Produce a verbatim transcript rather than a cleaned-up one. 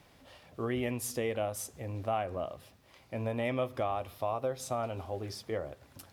reinstate us in thy love. In the name of God, Father, Son, and Holy Spirit.